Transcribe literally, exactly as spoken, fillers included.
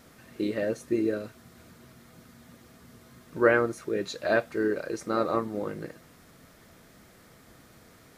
he has the uh, round switch after it's not on one.